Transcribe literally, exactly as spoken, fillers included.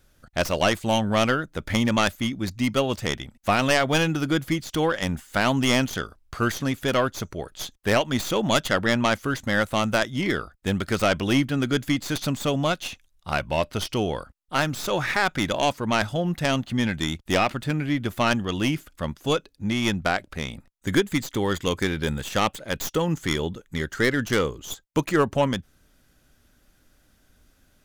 As a lifelong runner, the pain in my feet was debilitating. Finally, I went into the Good Feet store and found the answer. Personally Fit Arch Supports. They helped me so much I ran my first marathon that year. Then because I believed in the Good Feet system so much, I bought the store. I'm so happy to offer my hometown community the opportunity to find relief from foot, knee, and back pain. The Good Feet store is located in the shops at Stonefield near Trader Joe's. Book your appointment